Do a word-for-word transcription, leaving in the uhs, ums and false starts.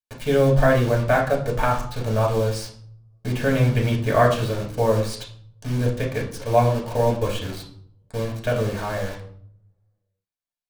The funeral party went back up the path to the Nautilus, returning beneath the arches of the forest, through the thickets along the coral bushes, going steadily higher.